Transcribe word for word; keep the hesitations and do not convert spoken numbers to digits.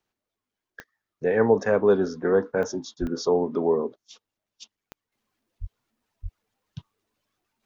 The Emerald Tablet is a direct passage to the soul of the world.